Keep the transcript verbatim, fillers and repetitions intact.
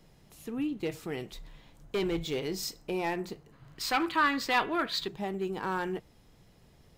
three different images, and sometimes that works depending on